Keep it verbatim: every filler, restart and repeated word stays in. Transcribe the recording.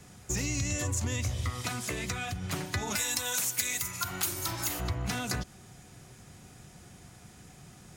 Sieh ins mich, ganz egal, wohin es geht.